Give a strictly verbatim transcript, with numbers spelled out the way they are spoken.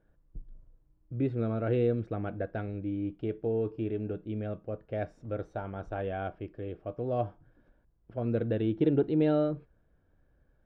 Bismillahirrahmanirrahim, selamat datang di Kepo Kirim.email podcast bersama saya Fikri Fatullah, founder dari Kirim.email.